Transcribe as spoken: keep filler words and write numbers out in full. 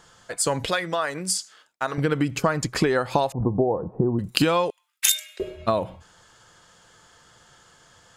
Right, so I'm playing mines, and I'm going to be trying to clear half of the board. Here we go. Oh.